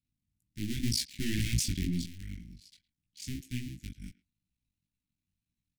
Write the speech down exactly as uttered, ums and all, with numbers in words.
The woman's curiosity was aroused. Something that had